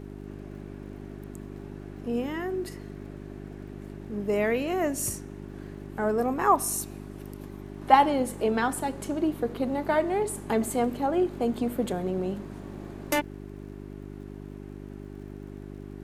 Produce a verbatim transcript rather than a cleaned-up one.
And there he is, our little mouse. That is a mouse activity for kindergartners. I'm Sam Kelly. Thank you for joining me.